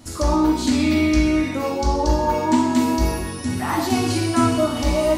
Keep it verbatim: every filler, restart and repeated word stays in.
Contigo, pra gente não correr